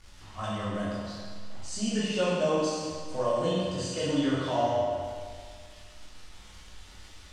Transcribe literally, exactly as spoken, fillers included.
on your rentals. See the show notes for a link to schedule your call